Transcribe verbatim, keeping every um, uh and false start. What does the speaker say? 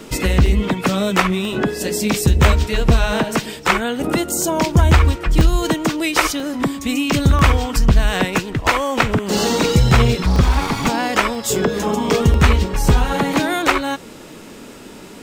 Standing in front of me, sexy seductive eyes. Girl, if it's alright with you, then we should be alone tonight. Oh, why don't you